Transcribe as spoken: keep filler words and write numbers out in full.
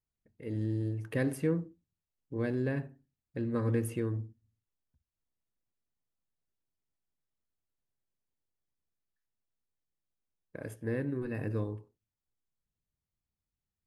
الكالسيوم ولا المغنيسيوم؟ الأسنان والعظام.